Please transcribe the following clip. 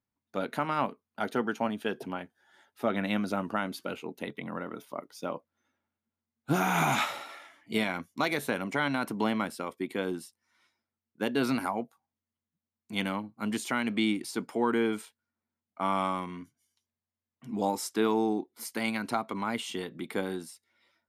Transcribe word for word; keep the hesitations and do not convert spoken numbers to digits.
But come out October twenty-fifth to my fucking Amazon Prime special taping or whatever the fuck. So, ah, yeah, like I said, I'm trying not to blame myself because that doesn't help. You know, I'm just trying to be supportive um, while still staying on top of my shit because